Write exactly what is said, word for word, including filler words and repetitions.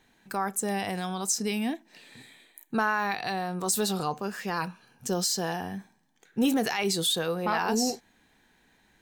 karten en allemaal dat soort dingen. Maar het uh, was best wel grappig, ja. Het was uh, niet met ijs of zo, helaas. Maar hoe...